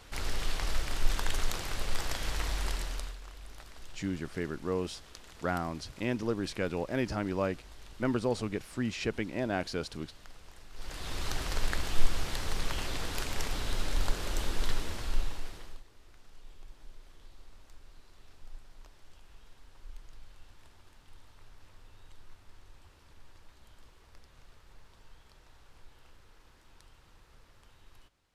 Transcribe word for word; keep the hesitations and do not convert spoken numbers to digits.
Choose your favorite roast, rounds, and delivery schedule anytime you like. Members also get free shipping and access to ex-